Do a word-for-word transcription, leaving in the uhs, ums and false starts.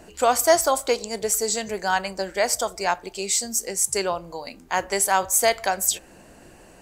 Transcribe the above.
The process of taking a decision regarding the rest of the applications is still ongoing. At this outset, consider